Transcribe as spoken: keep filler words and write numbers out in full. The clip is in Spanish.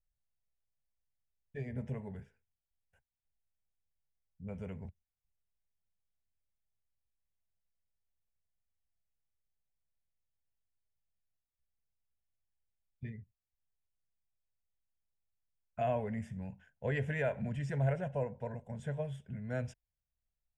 Sí, no te preocupes, no te preocupes. Sí. Ah, buenísimo. Oye, Frida, muchísimas gracias por, por los consejos. Me han